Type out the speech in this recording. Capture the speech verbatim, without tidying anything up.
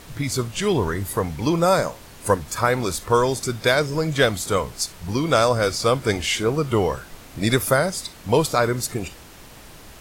piece of jewelry from Blue Nile. From timeless pearls to dazzling gemstones, Blue Nile has something she'll adore. Need it fast? Most items can